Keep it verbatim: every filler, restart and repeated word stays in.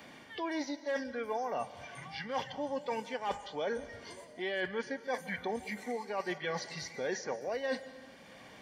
tous les items devant là. Je me retrouve autant dire à poil et elle me fait perdre du temps. Du coup regardez bien ce qui se passe. Royal